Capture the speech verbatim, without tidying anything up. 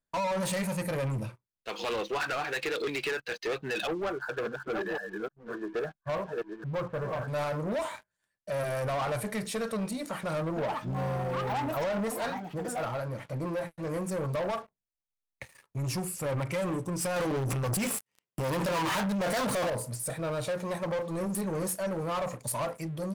اه انا شايفها فكره جميله. طب خلاص، واحده واحده كده قول لي كده الترتيبات من الاول لحد ما ندخل دلوقتي. بص احنا هنروح آه لو على فكره شيراتون دي، فاحنا هنروح اولا نسال نسال على ان محتاجين ان احنا ننزل وندور ونشوف مكان يكون سعره في اللطيف. يعني انت لو محدد مكان خلاص، بس احنا انا شايف ان احنا برضه ننزل ونسال ونعرف الاسعار ايه الدنيا